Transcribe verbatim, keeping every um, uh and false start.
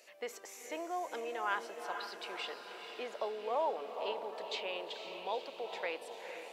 This single amino acid substitution is alone able to change multiple traits